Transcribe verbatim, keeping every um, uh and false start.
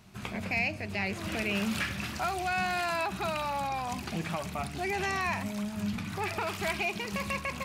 Okay, so Daddy's putting. Oh, whoa! Look how fast. Look at that. Yeah. Right?